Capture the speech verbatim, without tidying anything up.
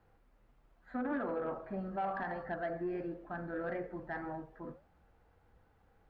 Sono loro che invocano i cavalieri quando lo reputano opportuno.